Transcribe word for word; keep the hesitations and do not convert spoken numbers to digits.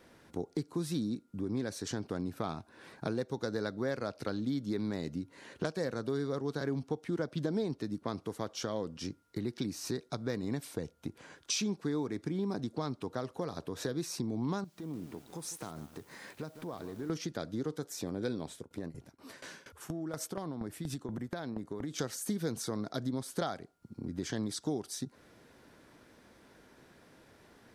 E così, duemilaseicento anni fa, all'epoca della guerra tra Lidi e Medi, la Terra doveva ruotare un po' più rapidamente di quanto faccia oggi e l'eclisse avvenne in effetti cinque ore prima di quanto calcolato se avessimo mantenuto costante l'attuale velocità di rotazione del nostro pianeta. Fu l'astronomo e fisico britannico Richard Stephenson a dimostrare, nei decenni scorsi,